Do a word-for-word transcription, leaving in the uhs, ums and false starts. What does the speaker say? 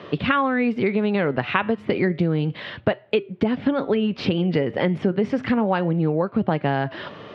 the calories that you're giving it or the habits that you're doing, but it definitely changes. And so this is kind of why when you work with like a